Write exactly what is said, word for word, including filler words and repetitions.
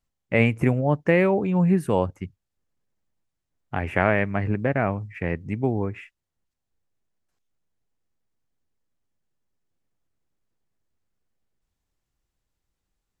É entre um hotel e um resort. Aí já é mais liberal, já é de boas.